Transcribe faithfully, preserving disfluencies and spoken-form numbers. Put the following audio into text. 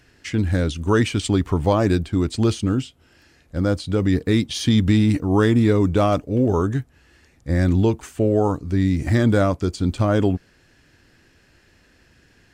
has graciously provided to its listeners, and that's W H C B radio dot org. And look for the handout that's entitled